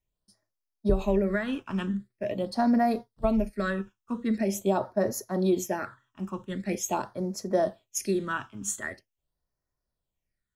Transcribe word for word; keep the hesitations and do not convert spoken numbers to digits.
your whole array and then put in a terminate, run the flow, copy and paste the outputs and use that and copy and paste that into the schema instead.